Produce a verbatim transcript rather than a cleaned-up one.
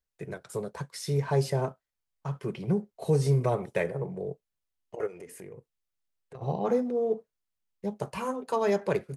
で、なんかそのタクシー配車アプリの個人版みたいなのもあるんですよ。あれも、やっぱ単価はやっぱり普